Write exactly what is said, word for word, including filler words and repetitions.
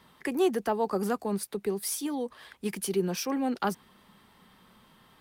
Несколько дней до того, как закон вступил в силу, Екатерина Шульман